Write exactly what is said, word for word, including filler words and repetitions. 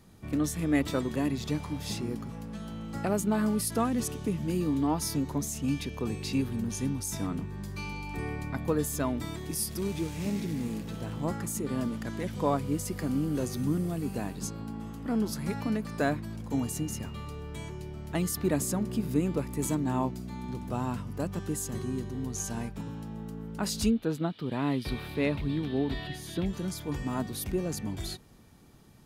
que nos remete a lugares de aconchego. Elas narram histórias que permeiam o nosso inconsciente coletivo e nos emocionam. A coleção Estúdio Handmade da Roca Cerâmica percorre esse caminho das manualidades para nos reconectar com o essencial. A inspiração que vem do artesanal, do barro, da tapeçaria, do mosaico. As tintas naturais, o ferro e o ouro que são transformados pelas mãos.